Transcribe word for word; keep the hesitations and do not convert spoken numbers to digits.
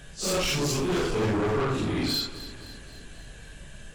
Such was the fifth labor of Hercules.